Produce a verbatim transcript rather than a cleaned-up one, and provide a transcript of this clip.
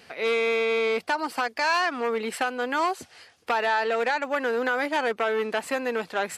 Eh, estamos acá movilizándonos para lograr, bueno, de una vez la repavimentación de nuestro acceso.